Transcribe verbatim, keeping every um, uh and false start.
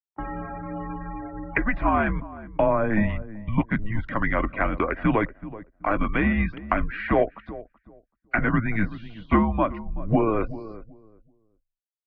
Every time I look at news coming out of Canada, I feel like I'm amazed, I'm shocked, and everything is so much worse